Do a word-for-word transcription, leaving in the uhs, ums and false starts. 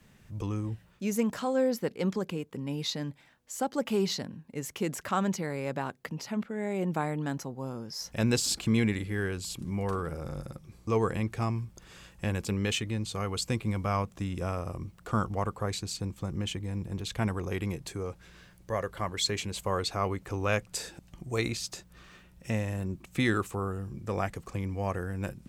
blue. Using colors that implicate the nation, Supplication is Kid's commentary about contemporary environmental woes. And this community here is more uh, lower income, and it's in Michigan. So I was thinking about the um, current water crisis in Flint, Michigan, and just kind of relating it to a broader conversation as far as how we collect waste and fear for the lack of clean water. And that